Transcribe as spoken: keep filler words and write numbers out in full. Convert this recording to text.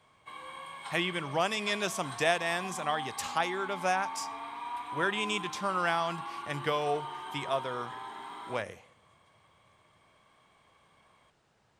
Have you been running into some dead ends, and are you tired of that? Where do you need to turn around and go the other way?